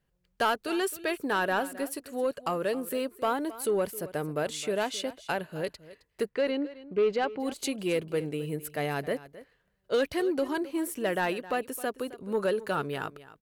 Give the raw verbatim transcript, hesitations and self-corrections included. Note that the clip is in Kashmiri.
تعطُلس پٮ۪ٹھ ناراض گٔژھتھ ووت اورنگ زیب پانہٕ ژور ستمبر شُراہ شتھ ارہأٹھ تہٕ کٔرٕن بیجاپوٗرچہِ گیر بٔنٛدی ہٕنٛز قیادت ٲٹھن دۄہن ہٕنٛزِ لڑایہِ پتہٕ سپٕدۍ مُغل کامیاب۔